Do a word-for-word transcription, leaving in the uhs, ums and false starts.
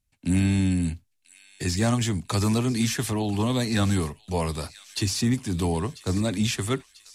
Hmm. Ezgi Hanımcığım, kadınların iyi şoför olduğuna ben inanıyorum bu arada. Kesinlikle doğru. Kadınlar iyi şoför.